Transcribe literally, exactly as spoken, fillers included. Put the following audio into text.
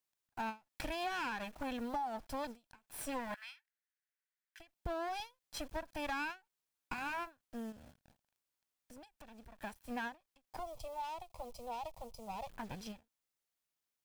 uh, creare quel moto di azione che poi ci porterà a mh, smettere di procrastinare e continuare, continuare, continuare ad agire.